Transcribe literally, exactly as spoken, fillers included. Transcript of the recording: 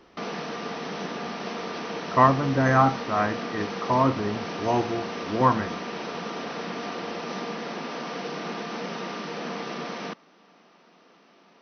Carbon dioxide is causing global warming.